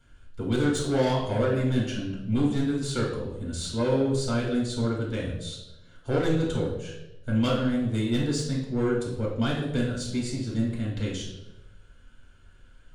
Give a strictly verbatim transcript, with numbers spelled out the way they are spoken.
The withered squaw, already mentioned, moved into the circle in a slow, sidling sort of a dance, holding the torch and muttering the indistinct words of what might have been a species of incantation.